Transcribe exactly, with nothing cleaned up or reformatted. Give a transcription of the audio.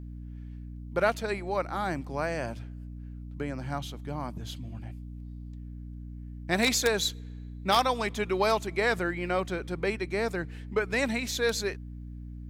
But I tell you what, I am glad to be in the house of God this morning. And he says, not only to dwell together, you know, to, to be together, but then he says that